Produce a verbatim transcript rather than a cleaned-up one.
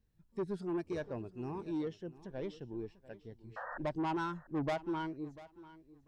Ty tu są jaki atomek, no i jeszcze, czekaj, jeszcze był jeszcze taki jakiś. Batmana, był Batman i...